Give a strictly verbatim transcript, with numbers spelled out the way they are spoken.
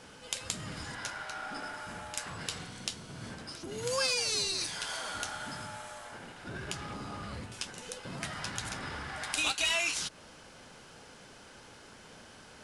Whee! Okay.